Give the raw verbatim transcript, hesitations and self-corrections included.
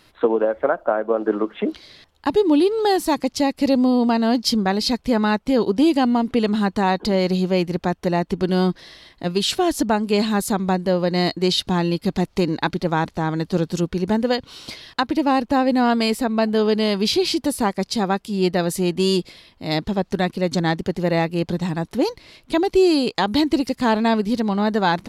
සුබෝදෑසනක් ආයුබෝවන් දිල්රුක්ෂි. අපි මුලින්ම සාකච්ඡා කරමු මනෝජ් බලශක්ති අමාත්‍ය උදේ ගම්මන්පිල මහතාට එරෙහිව ඉදිරිපත් වෙලා තිබුණු විශ්වාස භංගය හා සම්බන්ධ වන දේශපාලනික පැත්තෙන් අපිට වාර්තා වන තොරතුරු පිළිබඳව අපිට වාර්තා වෙනවා මේ සම්බන්ධ වන විශේෂිත සාකච්ඡාවක් ඊයේ දවසේදී පවත්වුණා කියලා ජනාධිපතිවරයාගේ ප්‍රධානත්වයෙන්. කැමැති අභ්‍යන්තරික කාරණා විදිහට මොනවද වාර්තා